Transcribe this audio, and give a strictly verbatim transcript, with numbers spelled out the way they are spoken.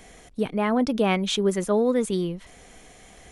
Yet now and again she was as old as Eve.